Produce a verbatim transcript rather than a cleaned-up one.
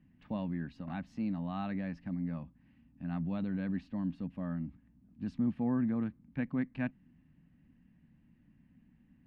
twelve years. So I've seen a lot of guys come and go, and I've weathered every storm so far, and just move forward, go to Pickwick, catch